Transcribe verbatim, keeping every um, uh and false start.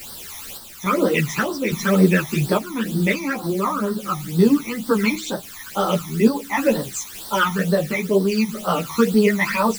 Finally, it tells me, Tony, that the government may have learned of new information, of new evidence uh, that, that they believe uh, could be in the House